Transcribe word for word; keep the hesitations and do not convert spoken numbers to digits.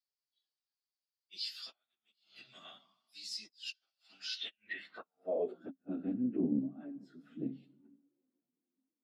Ich frage mich immer, wie sie es schaffen, ständig auf Verbindung einzuflechten.